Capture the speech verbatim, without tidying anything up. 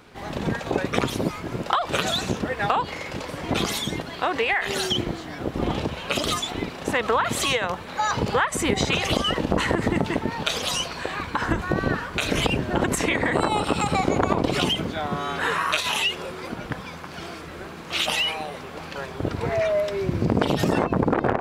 Oh! Oh! Oh dear. Say bless you. Bless you, sheep. Oh dear.